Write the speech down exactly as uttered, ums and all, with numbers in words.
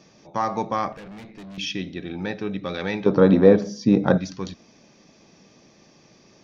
PagoPA permette di scegliere il metodo di pagamento tra i diversi a disposizione.